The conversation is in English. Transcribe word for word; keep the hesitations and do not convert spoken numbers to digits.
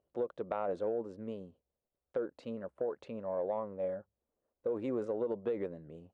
looked about as old as me, thirteen or fourteen or along there, though he was a little bigger than me.